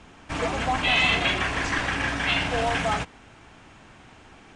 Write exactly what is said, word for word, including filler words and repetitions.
Four bucks.